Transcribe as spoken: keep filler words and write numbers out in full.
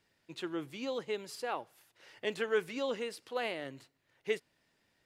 to reveal himself and to reveal his plan, his